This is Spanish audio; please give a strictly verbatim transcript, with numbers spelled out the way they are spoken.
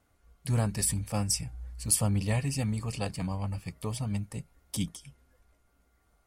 Durante su infancia, sus familiares y amigos la llamaban afectuosamente "Kiki".